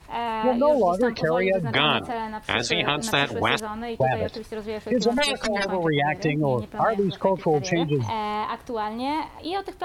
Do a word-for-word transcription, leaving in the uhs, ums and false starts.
Uh, no longer carry a gun as he hunts that west rabbit. Is America overreacting, or are these cultural changes?